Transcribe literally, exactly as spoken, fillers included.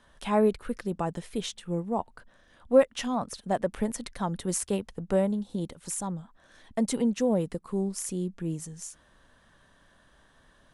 carried quickly by the fish to a rock, where it chanced that the prince had come to escape the burning heat of summer and to enjoy the cool sea breezes.